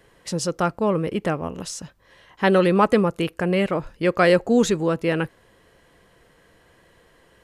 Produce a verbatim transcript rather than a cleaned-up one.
tuhatyhdeksänsataakolme Itävallassa. Hän oli matematiikkanero, joka jo kuusivuotiaana